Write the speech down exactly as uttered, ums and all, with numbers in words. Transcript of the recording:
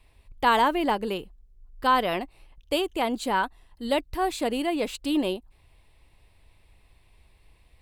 टाळावे लागले, कारण ते त्यांच्या लठ्ठ शरीरयष्टीने